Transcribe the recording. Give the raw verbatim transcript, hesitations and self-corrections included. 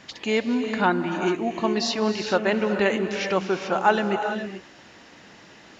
geben, kann die E U-Kommission die Verwendung der Impfstoffe für alle Mitgliedstaaten